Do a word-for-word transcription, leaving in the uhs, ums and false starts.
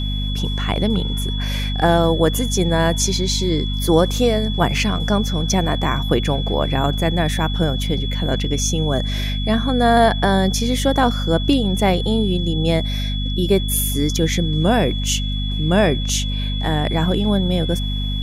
品牌的名字。呃，我自己呢，其实是昨天晚上刚从加拿大回中国，然后在那儿刷朋友圈就看到这个新闻。然后呢，嗯、呃，其实说到合并，在英语里面一个词就是 merge，merge， 呃，然后英文里面有个